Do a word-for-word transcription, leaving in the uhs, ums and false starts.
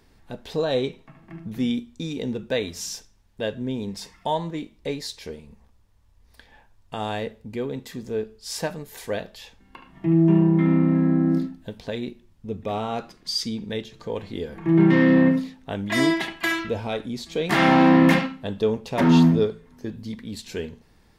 play the E in the bass. That means on the A string, I go into the seventh fret and play the barred C major chord here. I mute the high E string and don't touch the, the deep E string.